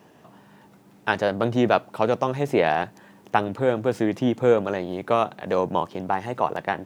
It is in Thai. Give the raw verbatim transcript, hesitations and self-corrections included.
อาจจะบางทีแบบเขาจะต้องให้เสียตังค์เพิ่มเพื่อซื้อที่เพิ่มอะไรอย่างนี้ก็เดี๋ยวหมอเขียนใบให้ก่อนละกัน